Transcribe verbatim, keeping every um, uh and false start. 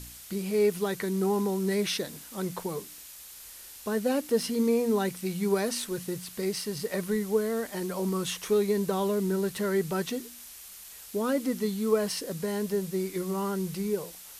behave like a normal nation, unquote. By that, does he mean like the U S with its bases everywhere and almost trillion-dollar military budget? Why did the U S abandon the Iran deal